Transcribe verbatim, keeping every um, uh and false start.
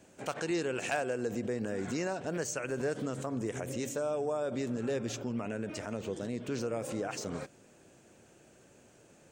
تقرير الحالة الذي بين أيدينا أن استعداداتنا تمضي حثيثة، وبإذن الله باش تكون معنا الامتحانات الوطنية تجرى في أحسن وقت.